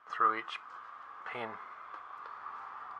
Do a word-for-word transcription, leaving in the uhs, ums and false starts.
through each pin.